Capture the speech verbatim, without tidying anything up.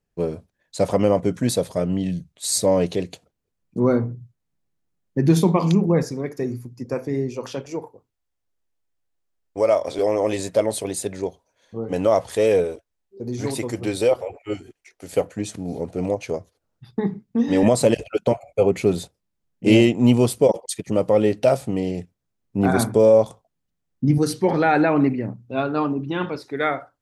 Ouais. Ça fera même un peu plus, ça fera mille cent et quelques. Ouais. Mais deux cents par jour, ouais, c'est vrai que t'as- il faut que tu taffé genre chaque jour, quoi. Voilà, en, en les étalant sur les sept jours. Ouais. Maintenant, après, euh, T'as des vu que jours c'est que dans... deux heures, on peut, tu peux faire plus ou un peu moins, tu vois. Mais au moins, ça laisse le temps pour faire autre chose. Ouais. Et niveau sport, parce que tu m'as parlé taf, mais niveau Ah, sport, niveau sport, là, là, on est bien. Là, là, on est bien parce que là.